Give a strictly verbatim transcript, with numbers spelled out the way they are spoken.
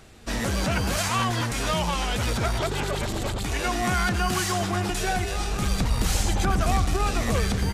I don't even know how I did it. You know why I know we're gonna win today? Because of our brotherhood.